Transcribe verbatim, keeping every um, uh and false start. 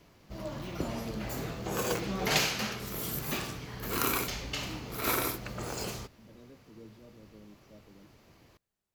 Benedetto quel giorno che ho iniziato dal